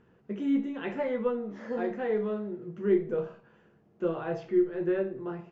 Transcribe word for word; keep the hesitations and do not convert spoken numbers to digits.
I keep eating I can't even I can't even break the the ice cream and then my